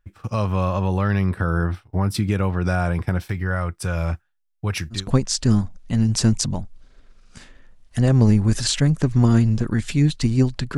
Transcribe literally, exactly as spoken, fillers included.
of a, of a learning curve. Once you get over that and kind of figure out uh, what you're doing. It was quite still and insensible. And Emily, with a strength of mind that refused to yield to grief,